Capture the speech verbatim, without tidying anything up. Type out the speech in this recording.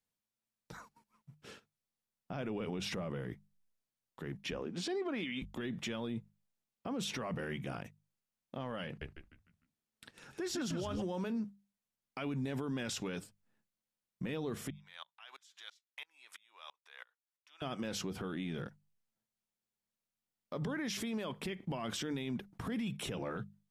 I'd have went with strawberry. Grape jelly. Does anybody eat grape jelly? I'm a strawberry guy. All right. This is one woman I would never mess with. Male or female, I would suggest any of you out there do not mess with her either. A British female kickboxer named Pretty Killer